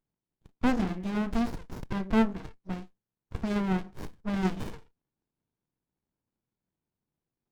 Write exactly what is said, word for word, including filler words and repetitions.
Other geodesics are governed by climate relations.